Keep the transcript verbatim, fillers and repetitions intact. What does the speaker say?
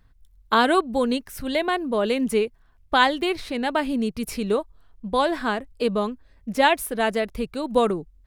আরব বণিক সুলেমান বলেন যে, পালদের সেনাবাহিনীটি ছিল বলহার এবং জার্‌স রাজার থেকেও বড়।